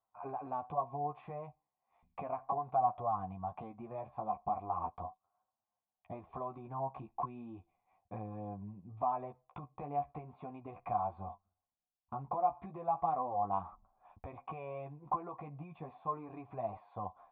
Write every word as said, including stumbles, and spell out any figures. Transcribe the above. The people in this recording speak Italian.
la, la tua voce che racconta la tua anima, che è diversa dal parlato. E il flow di Inoki qui ehm, vale tutte le attenzioni del caso, ancora più della parola, perché quello che dice è solo il riflesso